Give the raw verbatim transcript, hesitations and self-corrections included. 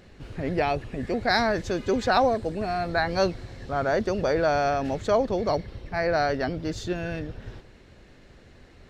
Hiện giờ thì chú Khá, chú Sáu cũng đang ngưng là để chuẩn bị là một số thủ tục hay là dặn chị